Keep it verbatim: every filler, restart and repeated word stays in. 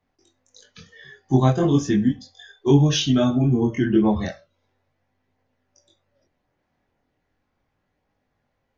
Pour atteindre ses buts, Orochimaru ne recule devant rien.